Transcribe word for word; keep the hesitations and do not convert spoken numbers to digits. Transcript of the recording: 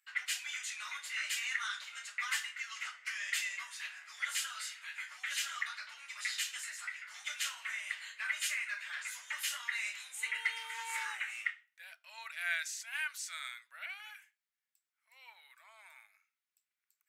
That old ass Samsung, bruh. Hold on.